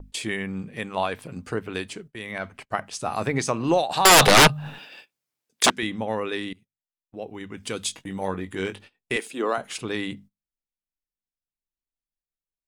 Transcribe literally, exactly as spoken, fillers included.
fortune in life and privilege of being able to practice that. I think it's a lot harder to be morally what we would judge to be morally good if you're actually